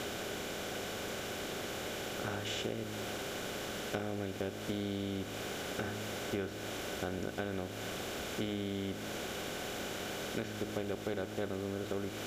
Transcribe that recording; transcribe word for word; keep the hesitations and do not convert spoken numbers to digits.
Ah shit. Oh my god. Y... Ah, Dios. I don't know. Y... No sé si puede operar los números ahorita.